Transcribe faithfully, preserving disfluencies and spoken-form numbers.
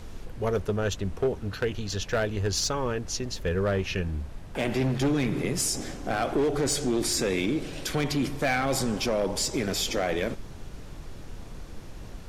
one of the most important treaties Australia has signed since Federation. And in doing this, uh, AUKUS will see twenty thousand jobs in Australia.